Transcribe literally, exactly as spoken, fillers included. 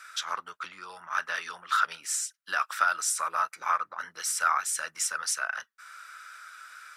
عرضه كل يوم عدا يوم الخميس لأقفال الصلاة العرض عند الساعة السادسة مساء.